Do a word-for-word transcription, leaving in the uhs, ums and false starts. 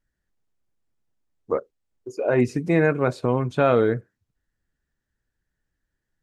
Bueno, pues ahí sí tienes razón, ¿sabes?